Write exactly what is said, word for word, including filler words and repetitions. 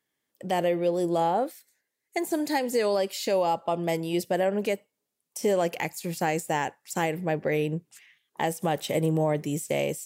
that I really love. And sometimes it will like show up on menus, but I don't get to like exercise that side of my brain as much anymore these days.